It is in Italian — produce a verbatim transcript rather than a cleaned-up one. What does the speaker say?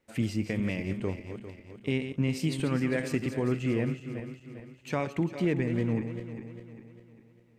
fisica in merito. E ne esistono diverse tipologie? Ciao a tutti e benvenuti.